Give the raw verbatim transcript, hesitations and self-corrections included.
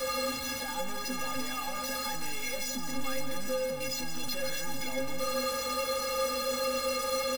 Damit war der Ort eine der ersten Gemeinden, die zum Lutherischen Glauben